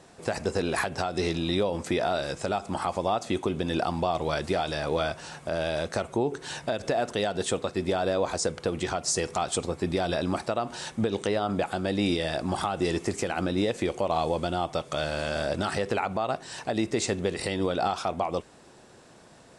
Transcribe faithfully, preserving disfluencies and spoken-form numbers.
تحدث لحد هذه اليوم في ثلاث محافظات في كل من الأنبار وديالى وكركوك. ارتأت قيادة شرطة ديالى وحسب توجيهات السيد قائد شرطة ديالى المحترم بالقيام بعملية محاذية لتلك العملية في قرى ومناطق ناحية العبارة اللي تشهد بالحين والآخر بعض